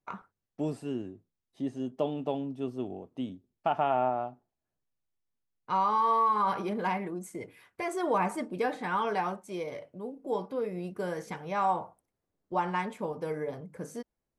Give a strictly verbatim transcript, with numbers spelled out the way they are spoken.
不是，其实东东就是我弟，哈哈。哦，原来如此。但是我还是比较想要了解，如果对于一个想要玩篮球的人，可是